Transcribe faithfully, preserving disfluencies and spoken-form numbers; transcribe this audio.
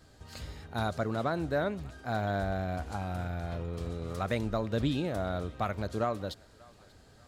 Uh, per una banda, uh, uh, l'avenc del Daví, el Parc Natural de